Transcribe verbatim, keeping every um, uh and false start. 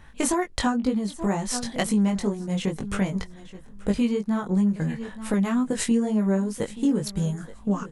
His heart tugged in his breast as he mentally measured the print, but he did not linger, for now the feeling arose that he was being watched.